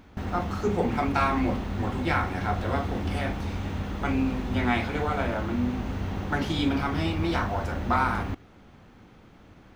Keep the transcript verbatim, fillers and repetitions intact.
ครับคือผมทำตามหมดหมดทุกอย่างนะครับแต่ว่าผมแค่มันยังไงเขาเรียกว่าอะไรอ่ะมันบางทีมันทำให้ไม่อยากออกจากบ้าน